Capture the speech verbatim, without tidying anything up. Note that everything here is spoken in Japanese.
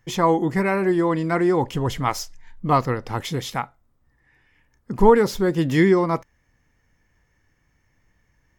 注射を受けられるようになるよう希望します。バートレット博士でした。考慮すべき重要な